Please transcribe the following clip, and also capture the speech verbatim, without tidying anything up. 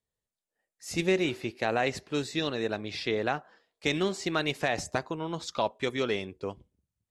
Si verifica la esplosione della miscela che non si manifesta con uno scoppio violento.